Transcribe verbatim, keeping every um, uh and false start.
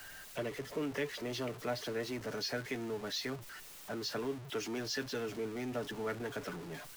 En aquest context neix el Pla Estratègic de Recerca i Innovació en Salut dos mil setze dos mil vint del Govern de Catalunya.